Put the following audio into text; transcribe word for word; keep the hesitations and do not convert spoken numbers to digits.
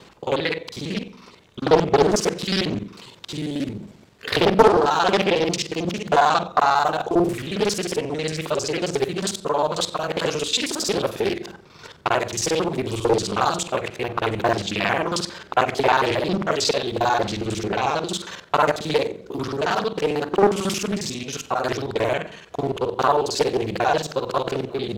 olha aqui, lembrança que, que regular que a gente tem que dar para ouvir as testemunhas e fazer as devidas provas para que a justiça seja feita, para que sejam ouvidos os dois lados, para que tenha qualidade de armas, para que haja imparcialidade dos jurados, para que o jurado tenha todos os subsídios para julgar com total serenidade, total tranquilidade.